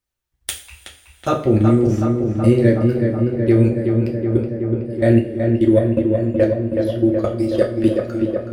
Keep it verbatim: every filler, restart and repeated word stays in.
Upon era era era